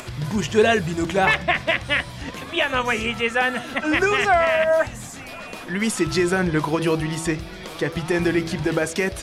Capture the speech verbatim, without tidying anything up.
Bouge de là, le binoclard. Bien envoyé, Jason. Loser. Lui, c'est Jason, le gros dur du lycée. Capitaine de l'équipe de basket,